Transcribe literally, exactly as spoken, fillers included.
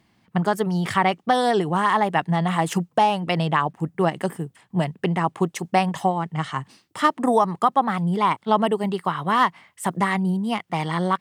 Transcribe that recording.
มันก็จะมีคาแรคเตอร์หรือว่าอะไรแบบนั้นนะคะชุบแป้งไปในดาวพุธด้วยก็คือเหมือนเป็นดาวพุธชุบแป้งทอดนะคะภาพรวมก็ประมาณนี้แหละเรามาดูกันดีกว่าว่าสัปดาห์นี้เนี่ยแต่ละลั